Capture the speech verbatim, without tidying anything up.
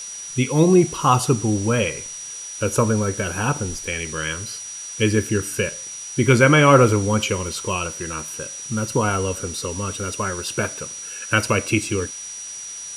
The only possible way that something like that happens, Danny Brams, is if you're fit. Because M A R doesn't want you on his squad if you're not fit. And that's why I love him so much, and that's why I respect him. And that's why T C U are